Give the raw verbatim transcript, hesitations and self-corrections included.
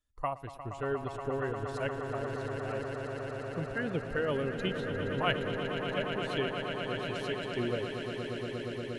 Prophets preserve the story of the sacrifice of life. Compare the parallel teachings of Micah, chapter six, verses six to eight.